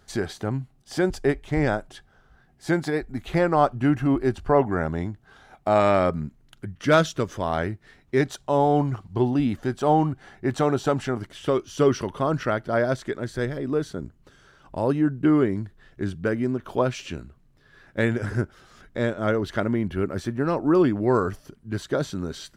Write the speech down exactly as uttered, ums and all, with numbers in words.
system, since it can't, since it cannot, due to its programming, um, justify its own belief, its own its own assumption of the so- social contract, I ask it and I say, hey, listen, all you're doing is begging the question. And and I was kind of mean to it. I said, you're not really worth discussing this